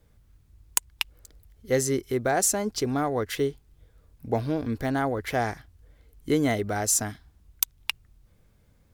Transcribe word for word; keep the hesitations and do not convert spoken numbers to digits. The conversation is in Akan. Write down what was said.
Yɛdze ebaasa nkyɛmu awɔtwe bɔ ho mpɛn awɔtwe a yenya ebaasa.